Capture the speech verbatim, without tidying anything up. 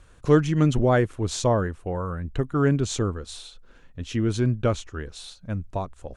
Clergyman's wife was sorry for her and took her into service, and she was industrious and thoughtful.